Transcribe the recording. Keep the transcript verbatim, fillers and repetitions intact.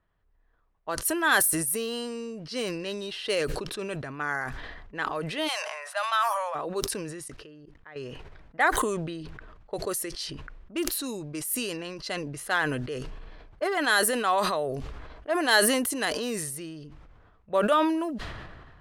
Ɔtsenaa ase dzinn gyee n'enyi hwɛɛ kutu no dɛmara, na ɔdwenee ndzɛmba ahorow a obotum dze sika yi ayɛ. Da kor bi, kokosakyi bi tuu besii ne nkyɛn bisaa no dɛ, ebɛnadze na ɔhaw wo? Ebɛnadze ntsi na inndzidzi yi? Bɔdɔm no